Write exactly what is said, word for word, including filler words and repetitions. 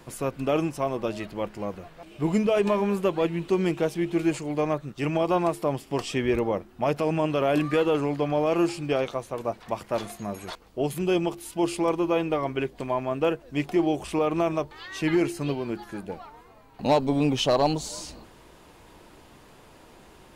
ысытатындардын саны да жетип артылады. Бүгүндө аймагыбызда бадминтон менен кәсиби түрдө шугулданатын жыйырмадан астам спорт шебери бар. Майталмандар олимпиада жолдомалары үчүн айкастарда бактарын сынап жүр. Осындай мыкты спортчуларды дайындаган билекти мамандар мектеп окуучуларына арнап шебер сыныбын өткөздү. Мына бүгүнкү шарамыз